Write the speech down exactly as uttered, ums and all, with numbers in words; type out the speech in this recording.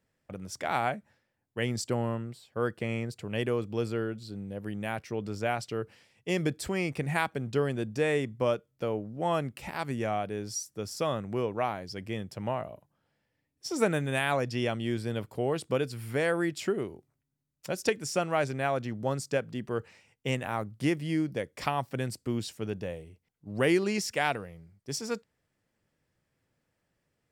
in the sky, rainstorms, hurricanes, tornadoes, blizzards, and every natural disaster in between can happen during the day, but the one caveat is the sun will rise again tomorrow. This is an analogy I'm using, of course, but it's very true. Let's take the sunrise analogy one step deeper, and I'll give you the confidence boost for the day. Rayleigh scattering. This is a